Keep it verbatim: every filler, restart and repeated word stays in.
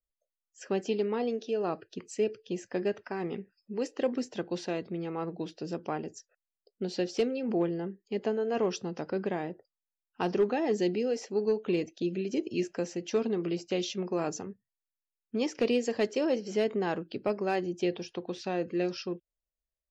Схватили маленькие лапки, цепкие, с коготками. Быстро-быстро кусает меня мангуста за палец. Но совсем не больно, это она нарочно так играет. А другая забилась в угол клетки и глядит искоса черным блестящим глазом. Мне скорее захотелось взять на руки, погладить эту, что кусает для шутки.